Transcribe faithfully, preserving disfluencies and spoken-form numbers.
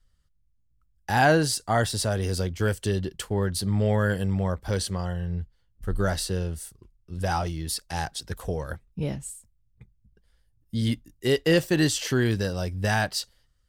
as our society has like drifted towards more and more postmodern progressive values at the core. Yes. You, if it is true that like that